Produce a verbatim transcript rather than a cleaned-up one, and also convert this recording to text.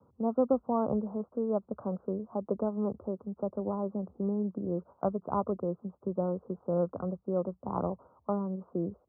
Never before in the history of the country had the government taken such a wise and humane view of its obligations to those who served on the field of battle or on the seas.